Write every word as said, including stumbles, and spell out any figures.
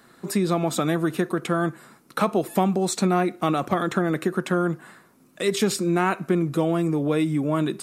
Penalties almost on every kick return. A couple fumbles tonight on a punt return and a kick return. It's just not been going the way you want it